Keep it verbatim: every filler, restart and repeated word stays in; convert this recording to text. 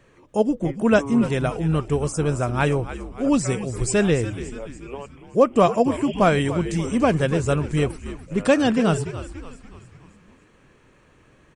okuguqula indlela umnotho osebenza ngayo ukuze uvuselele. Kodwa okuhluphayo yikuthi ibandla le ZANU P F likhanya lingazi